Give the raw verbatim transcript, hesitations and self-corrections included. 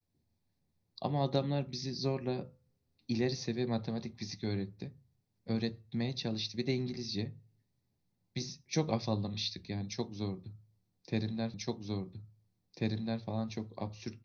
Ama adamlar bizi zorla ileri seviye matematik fizik öğretti. Öğretmeye çalıştı. Bir de İngilizce. Biz çok afallamıştık yani çok zordu. Terimler çok zordu. Terimler falan çok absürt